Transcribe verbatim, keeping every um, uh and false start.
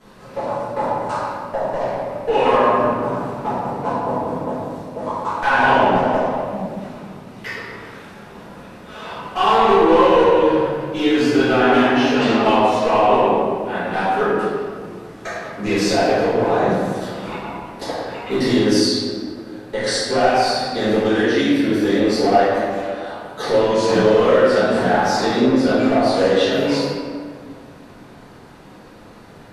Closed doors and fastings and prostrations.